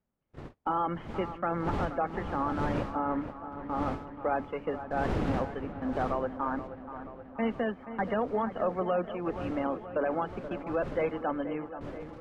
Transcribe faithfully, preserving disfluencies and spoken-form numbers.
Um, it's from uh, Doctor John. I um, uh, subscribe to his uh, emails that he sends out all the time. And he says, I don't want to overload you with emails, but I want to keep you updated on the new